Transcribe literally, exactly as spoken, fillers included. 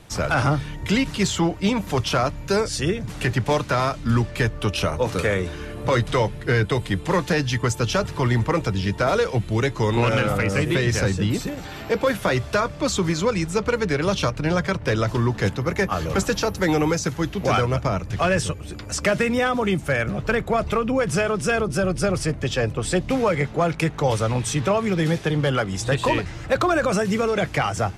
Uh-huh. Clicchi su info chat, sì, che ti porta a lucchetto chat. Ok. Poi toc- eh, tocchi proteggi questa chat con l'impronta digitale oppure con, con il Face I D, Face I D sì, sì. E poi fai tap su visualizza per vedere la chat nella cartella con lucchetto, perché allora, queste chat vengono messe poi tutte guarda, da una parte. Adesso scateniamo l'inferno. Tre quattro due zero zero zero zero settecento. Se tu vuoi che qualche cosa non si trovi lo devi mettere in bella vista. Sì, è, come, sì. è come le cose di valore a casa.